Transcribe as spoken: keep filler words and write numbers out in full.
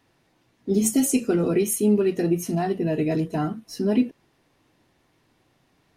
Gli stessi colori, simboli tradizionali della regalità, sono ripresi